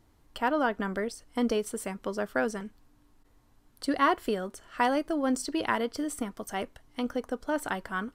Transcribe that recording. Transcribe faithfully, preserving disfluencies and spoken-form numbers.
catalog numbers, and dates the samples are frozen. To add fields, highlight the ones to be added to the sample type and click the plus icon